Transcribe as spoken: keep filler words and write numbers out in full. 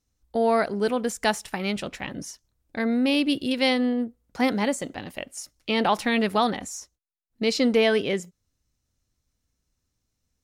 or little discussed financial trends, or maybe even plant medicine benefits and alternative wellness. Mission Daily is